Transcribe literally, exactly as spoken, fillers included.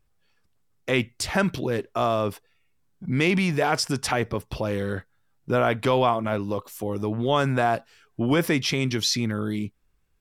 a template of maybe that's the type of player that I go out and I look for, the one that with a change of scenery